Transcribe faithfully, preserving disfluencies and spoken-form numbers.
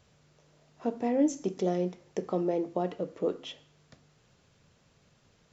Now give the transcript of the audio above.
Her parents declined to comment what approach.